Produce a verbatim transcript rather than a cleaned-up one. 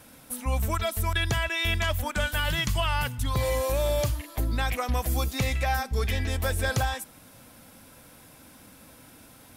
Slow food or so the nari in a food or nari quattro. Na grandma food, good in the vessel.